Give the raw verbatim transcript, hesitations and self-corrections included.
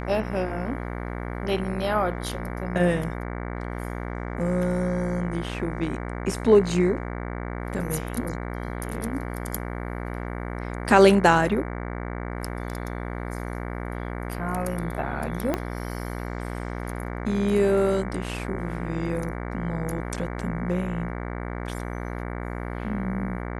Aham. Deline é ótimo também. É. Hum, deixa eu ver. Explodir. Também. Calendário. Calendário. E uh, deixa eu ver uma outra também. Hum.